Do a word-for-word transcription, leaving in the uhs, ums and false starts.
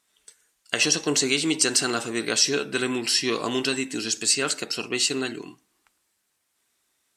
Això s'aconsegueix mitjançant la fabricació de l'emulsió amb uns additius especials que absorbeixen la llum.